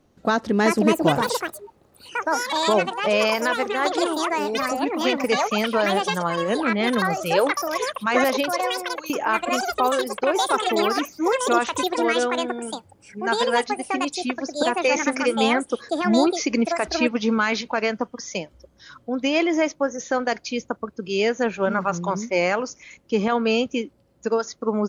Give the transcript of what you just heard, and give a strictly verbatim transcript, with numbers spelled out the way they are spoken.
Quatro e mais um recorte. Bom, é, na verdade, o, o público vem crescendo ano a ano, né, no museu, mas a gente inclui a principal, os dois fatores que eu acho que foram, na verdade, definitivos para ter esse incremento muito significativo de mais de quarenta por cento. Um deles é a exposição da artista portuguesa, Joana uhum. Vasconcelos, que realmente trouxe para o